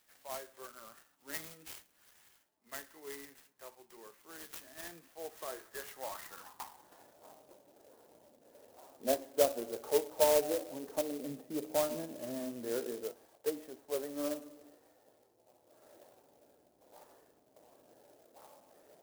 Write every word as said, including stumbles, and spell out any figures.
five burner range, microwave, double door fridge, and full-size dishwasher. Next up is a coat closet when coming into the apartment, and there is a spacious living room.